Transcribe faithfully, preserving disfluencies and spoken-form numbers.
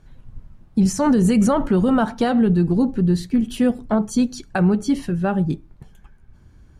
Ils sont des exemples remarquables de groupes de sculptures antiques à motifs variés.